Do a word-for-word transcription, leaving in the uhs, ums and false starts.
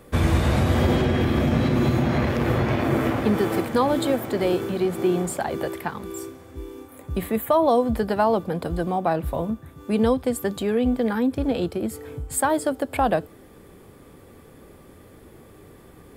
In the technology of today, it is the inside that counts. If we follow the development of the mobile phone, we notice that during the nineteen eighties, size of the product